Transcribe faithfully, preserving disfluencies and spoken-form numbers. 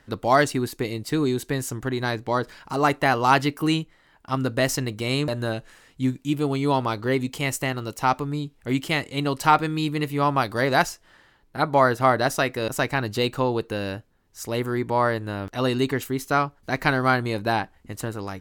The bars he was spitting too, he was spitting some pretty nice bars. I like that logically. I'm the best in the game, and the you even when you're on my grave, you can't stand on the top of me, or you can't ain't no topping me even if you're on my grave. That's that bar is hard. That's like a that's like kind of J. Cole with the slavery bar in the L A Leakers freestyle. That kind of reminded me of that in terms of like